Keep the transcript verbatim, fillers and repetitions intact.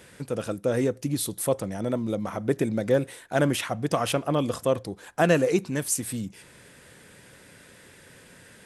انت دخلتها، هي بتيجي صدفة. يعني انا لما حبيت المجال، انا مش حبيته عشان انا اللي اخترته، انا لقيت نفسي فيه.